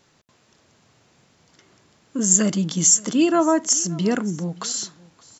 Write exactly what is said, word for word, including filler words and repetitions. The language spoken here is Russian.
зарегистрировать sberbox